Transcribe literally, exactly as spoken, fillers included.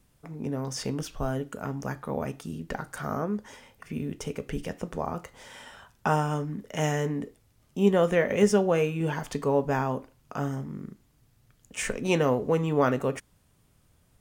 you know, shameless plug, um, black girl wike dot com if you take a peek at the blog. Um, and, you know, there is a way you have to go about, um, tr- you know, when you want to go tr-